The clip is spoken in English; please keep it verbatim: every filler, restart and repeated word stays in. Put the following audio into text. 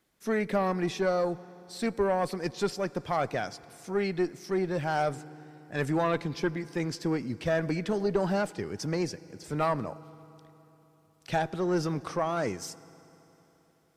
Free comedy show, super awesome. It's just like the podcast, free to free to have. And if you want to contribute things to it, you can, but you totally don't have to. It's amazing. It's phenomenal. Capitalism cries.